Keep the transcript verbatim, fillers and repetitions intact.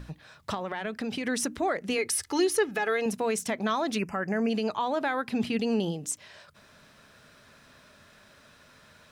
Colorado Computer Support, the exclusive Veterans Voice technology partner meeting all of our computing needs.